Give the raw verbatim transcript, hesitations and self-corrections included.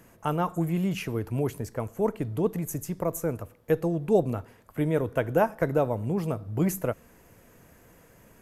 Она увеличивает мощность конфорки до тридцати процентов. Это удобно, к примеру, тогда, когда вам нужно быстро